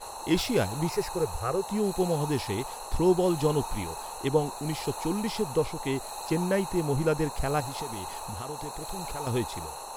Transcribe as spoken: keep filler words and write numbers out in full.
এশিয়ায়, বিশেষ করে ভারতীয় উপমহাদেশে থ্রোবল জনপ্রিয় এবং উনিশশো চল্লিশের দশকে চেন্নাইতে মহিলাদের খেলা হিসেবে ভারতে প্রথম খেলা হয়েছিল।